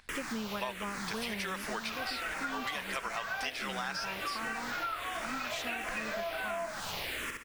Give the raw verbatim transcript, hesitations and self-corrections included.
Give me what Welcome I want to willingly. Future of Fortunes, where we uncover how digital assets